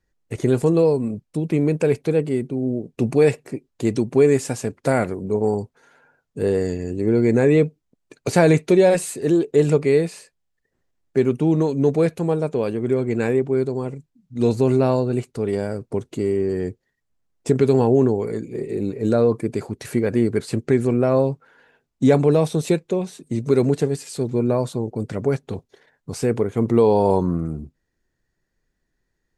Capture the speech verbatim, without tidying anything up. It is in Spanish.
Es que en el fondo mm, tú te inventas la historia que tú, tú puedes, cre- que tú puedes aceptar. No, Eh, yo creo que nadie, o sea, la historia es, es, es lo que es, pero tú no, no puedes tomarla toda. Yo creo que nadie puede tomar los dos lados de la historia porque siempre toma uno, el, el- el lado que te justifica a ti, pero siempre hay dos lados y ambos lados son ciertos, y, pero muchas veces esos dos lados son contrapuestos. No sé, por ejemplo, mm,